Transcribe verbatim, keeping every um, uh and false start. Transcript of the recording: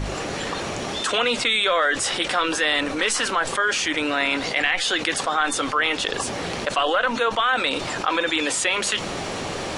twenty-two yards, he comes in, misses my first shooting lane, and actually gets behind some branches. If I let him go by me, I'm going to be in the same situation.